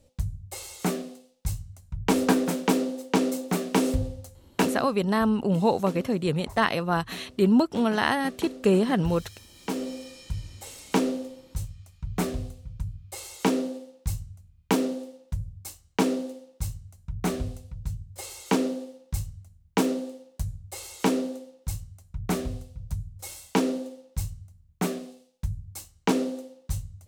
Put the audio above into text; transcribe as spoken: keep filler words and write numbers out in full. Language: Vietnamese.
Xã hội Việt Nam ủng hộ vào cái thời điểm hiện tại và đến mức đã thiết kế hẳn một